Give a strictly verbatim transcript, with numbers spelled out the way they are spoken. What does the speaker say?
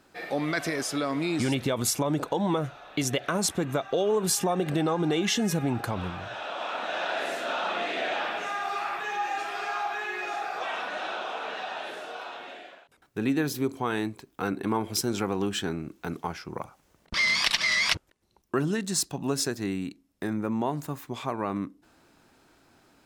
Unity of Islamic Ummah is the aspect that all of Islamic denominations have in common. The leader's viewpoint on Imam Hussein's revolution and Ashura. Religious publicity in the month of Muharram